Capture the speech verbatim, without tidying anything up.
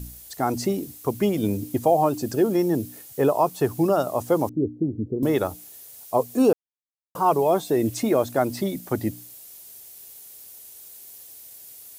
garanti på bilen i forhold til drivlinjen, eller op til et hundrede og femogfirs tusind kilometer. Og yderligere har du også en ti års garanti på dit